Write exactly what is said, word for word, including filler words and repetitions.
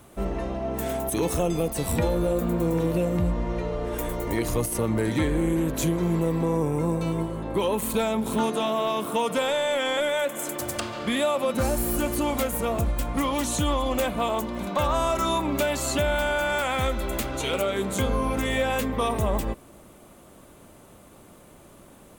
تو خلوت خودم بودم، میخواستم بگی جونمو، گفتم خدا خودت بیا با دست تو بذار روشونه هم آروم بشم، چرا اینجورین با هم